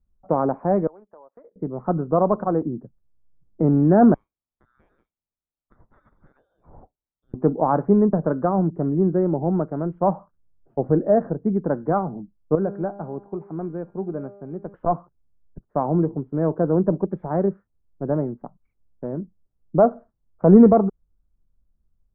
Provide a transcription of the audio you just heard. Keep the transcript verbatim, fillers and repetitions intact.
على حاجة وانت وافقت يبقى محدش ضربك على ايدك. انما تبقوا عارفين ان انت هترجعهم كاملين زي ما هم كمان شهر، وفي الاخر تيجي ترجعهم يقول لك لا هو دخول الحمام زي خروج، ده انا استنيتك شهر تدفعهم لي خمسمية وكذا وانت ما كنتش عارف، ما ده ما ينفعش. فاهم؟ بس خليني برضه